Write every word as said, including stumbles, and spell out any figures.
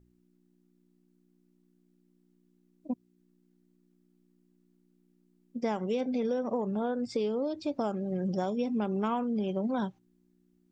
Giảng viên thì lương ổn hơn xíu chứ còn giáo viên mầm non thì đúng là